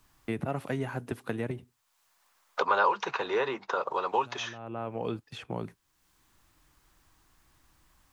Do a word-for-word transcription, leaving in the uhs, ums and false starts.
ايه، تعرف اي حد في كالياري؟ طب ما انا قلت كالياري انت ولا ما لا قلتش؟ لا لا، ما قلتش ما قلت.